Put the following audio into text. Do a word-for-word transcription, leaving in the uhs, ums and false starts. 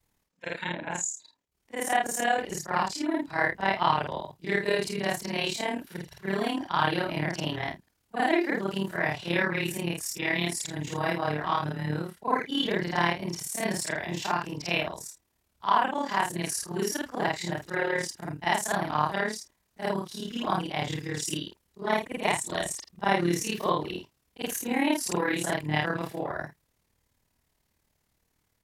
the kind of best. This episode is brought to you in part by Audible, your go-to destination for thrilling audio entertainment. Whether you're looking for a hair-raising experience to enjoy while you're on the move, or eager to dive into sinister and shocking tales, Audible has an exclusive collection of thrillers from best-selling authors that will keep you on the edge of your seat, like The Guest List by Lucy Foley. Experience stories like never before.